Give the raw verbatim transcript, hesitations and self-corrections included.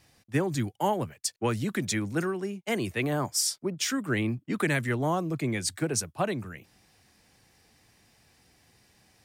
They'll do all of it, while you can do literally anything else. With TruGreen, you can have your lawn looking as good as a putting green